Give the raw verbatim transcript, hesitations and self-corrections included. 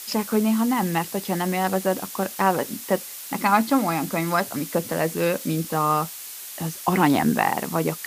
Csak hogy néha nem, mert hogyha nem élvezed, akkor elvezed. Tehát nekem egy csomó olyan könyv volt, ami kötelező, mint a, az Aranyember, vagy a